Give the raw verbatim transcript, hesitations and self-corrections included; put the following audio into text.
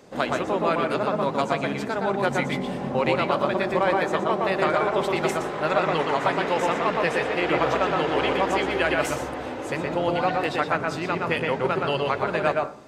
はい、外回るななばんの笠木、内から森克行、森がまとめて捉えてさんばん手で上がろうとしています。ななばんの笠木とさんばん手競っているはちばんの森克行であります。先頭にばん手車間 ジーワン 手ろくばんの高根が